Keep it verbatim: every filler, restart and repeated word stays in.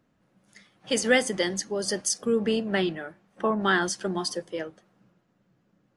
His residence was at Scrooby Manor, four miles from Austerfield.